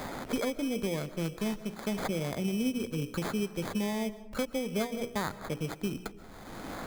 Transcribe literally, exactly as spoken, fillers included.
He opened the door for a breath of fresh air and immediately perceived the small, purple velvet box at his feet.